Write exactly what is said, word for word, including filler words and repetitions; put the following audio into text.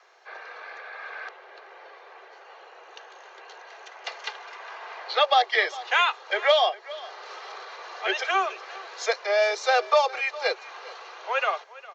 Tja Bankis! Tja! Är det bra? Det är bra. Ja, det är tungt. Se, eh, Sebbe har brutit. Oj då.